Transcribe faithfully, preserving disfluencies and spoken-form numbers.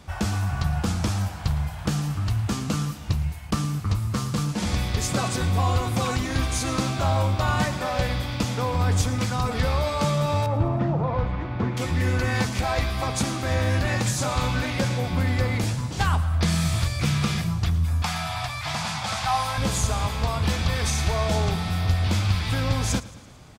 It's not important for you to know my name, nor I to know yours. We communicate for two minutes only, it will be enough. Knowing if someone in this world feels